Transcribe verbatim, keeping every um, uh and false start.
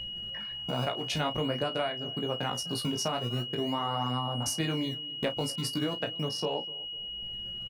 Hra určená pro Mega Drive z roku devatenáct set osmdesát devět, kterou má na svědomí japonský studio Technosoft.